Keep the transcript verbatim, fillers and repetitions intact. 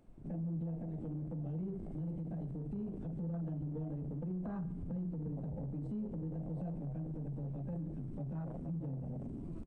akan menggerakkan ekonomi kembali. Mari kita ikuti aturan dan himbauan dari pemerintah, baik pemerintah provinsi, pemerintah pusat, bahkan pemerintah kabupaten, kota di Jawa Barat.